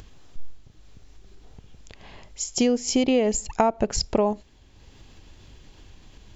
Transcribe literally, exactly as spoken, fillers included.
стил сириес апекс про